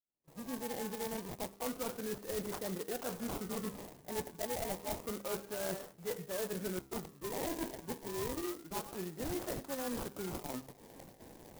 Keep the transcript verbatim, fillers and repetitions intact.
Divisere en dividend van antwoorden dus zijn de ook op die gegeven en het stellen en het wachten uit de duideren van het ook blijven de kleuren dat de economische toestand.